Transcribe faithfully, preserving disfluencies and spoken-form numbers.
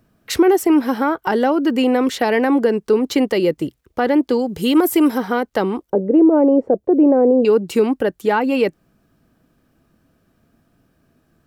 लक्ष्मणसिंहः अलौद् दीनं शरणं गन्तुं चिन्तयति, परन्तु भीमसिंहः तं अग्रिमाणि सप्त दिनानि योद्धुं प्रत्याययत्।